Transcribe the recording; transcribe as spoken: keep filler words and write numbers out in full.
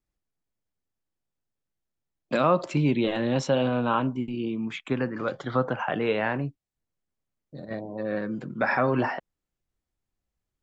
اه كتير، يعني مثلا انا عندي مشكله دلوقتي الفتره الحاليه يعني. آه، بحاول